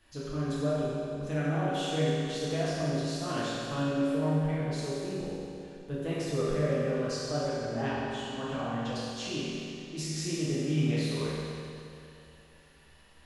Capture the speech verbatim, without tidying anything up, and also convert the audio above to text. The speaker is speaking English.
his opponent's weapon with an amount of strength which the Gascon was astonished to find in the form apparently so feeble. But thanks to a parry no less clever than that which Mordaunt had just achieved, he succeeded in beating his sword.